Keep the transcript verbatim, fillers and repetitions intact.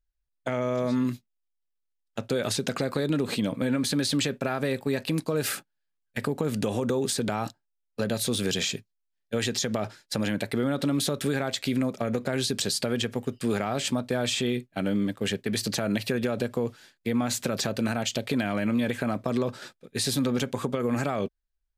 Um, a to je asi takhle jako jednoduchý, no. Jenom si myslím, že právě jako jakýmkoliv, jakoukoliv dohodou se dá ledacos vyřešit. Jo, že třeba, samozřejmě taky by mi na to nemusel tvůj hráč kývnout, ale dokážu si představit, že pokud tvůj hráč, Matyáši, já nevím, jako, že ty bys to třeba nechtěl dělat jako game master, třeba ten hráč taky ne, ale jenom mě rychle napadlo, jestli jsem to dobře pochopil, jak on hrál